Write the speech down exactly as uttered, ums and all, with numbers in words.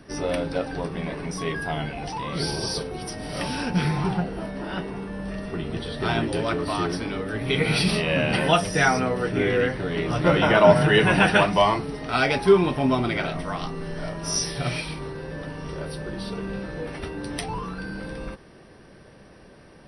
It's uh, death warping that can save time in this game. Sweet. What do you get? Just I am luck boxing over here. Yeah. Luck down over here. Crazy. Oh, you got all three of them with one bomb? Uh, I got two of them with one bomb and I got a drop. Oh, so. That's pretty sick.